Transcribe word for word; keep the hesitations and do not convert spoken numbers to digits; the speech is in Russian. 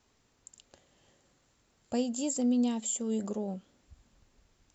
пойди за меня всю игру